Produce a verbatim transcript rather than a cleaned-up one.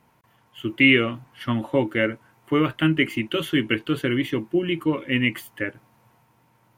Su tío, John Hooker, fue bastante exitoso y prestó servicio público en Exeter.